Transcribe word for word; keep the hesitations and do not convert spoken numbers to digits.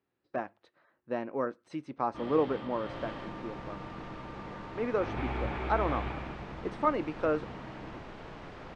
respect than, or Tsitsipas a little bit more respect than Tiafoe. Maybe those should be flipped. I don't know. It's funny because